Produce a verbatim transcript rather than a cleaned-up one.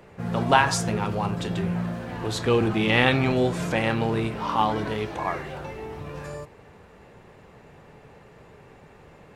The last thing I wanted to do was go to the annual family holiday party.